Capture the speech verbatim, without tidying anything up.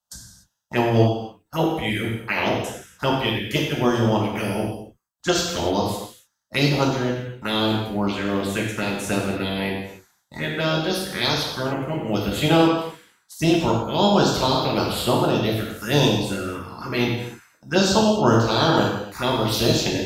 and we'll help you out, help you to get to where you want to go. Just call us, eight hundred, nine four zero, six nine seven nine, and uh, just ask for an appointment with us. You know, Steve, we're always talking about so many different things. Uh, I mean, this whole retirement conversation